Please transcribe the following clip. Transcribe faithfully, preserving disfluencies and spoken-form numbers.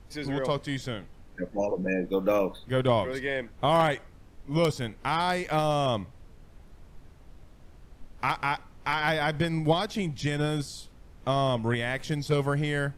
We'll real. talk to you soon. No problem, man. Go Dogs. Go Dogs. Go the game. All right. Listen, I um, I I I I've been watching Jenna's um reactions over here.